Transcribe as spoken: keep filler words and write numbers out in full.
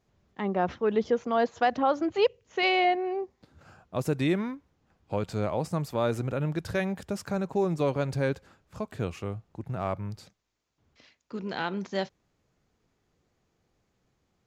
Ein gar fröhliches neues zweitausendsiebzehn. Außerdem heute ausnahmsweise mit einem Getränk, das keine Kohlensäure enthält. Frau Kirsche, guten Abend. Guten Abend, sehr